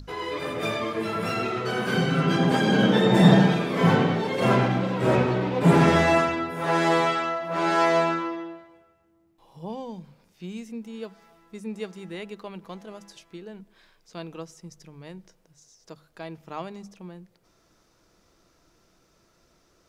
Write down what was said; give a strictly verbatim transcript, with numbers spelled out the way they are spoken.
Oh, wie sind die auf, wie sind die auf die Idee gekommen, Kontrabass zu spielen? So ein großes Instrument, das ist doch kein Fraueninstrument.